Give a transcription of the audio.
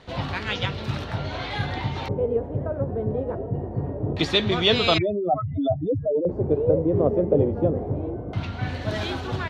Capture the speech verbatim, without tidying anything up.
Están allá. Que Diosito los bendiga. Que estén viviendo también en la, en la fiesta, de verse que están viendo así en televisión.